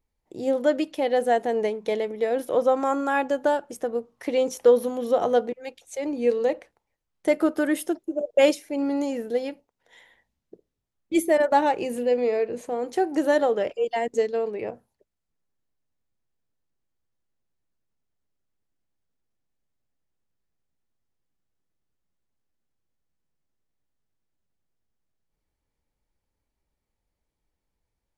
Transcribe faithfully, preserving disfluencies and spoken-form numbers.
Yılda bir kere zaten denk gelebiliyoruz. O zamanlarda da işte bu cringe dozumuzu alabilmek için yıllık tek oturuşta beş filmini izleyip bir sene daha izlemiyoruz falan. Çok güzel oluyor, eğlenceli oluyor.